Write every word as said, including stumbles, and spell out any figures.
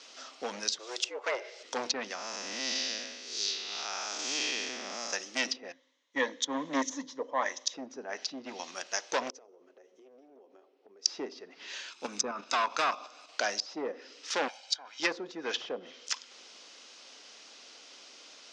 我们的主日聚会恭敬仰在你面前，愿主你自己的话语亲自来激励我们，来光照我们，来引领我们。我们谢谢你，我们这样祷告，感谢，奉主耶稣基督的圣名。